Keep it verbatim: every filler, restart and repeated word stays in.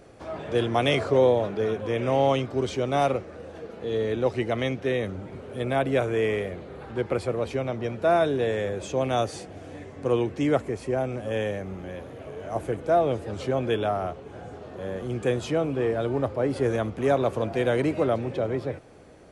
Del manejo, de, de no incursionar, eh, lógicamente, en áreas de, de preservación ambiental, eh, zonas productivas que se han eh, afectado en función de la eh, intención de algunos países de ampliar la frontera agrícola muchas veces.